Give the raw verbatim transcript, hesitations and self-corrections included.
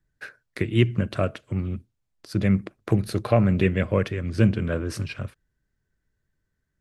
geebnet hat, um zu dem Punkt zu kommen, in dem wir heute eben sind in der Wissenschaft.